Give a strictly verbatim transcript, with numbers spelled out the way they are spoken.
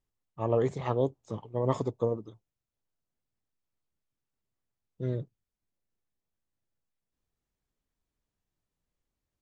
على بقية الحاجات لما ناخد القرار ده. مم.